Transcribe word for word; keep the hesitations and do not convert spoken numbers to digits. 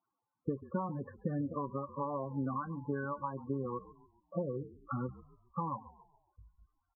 to some extent over all non-zero ideals A of all.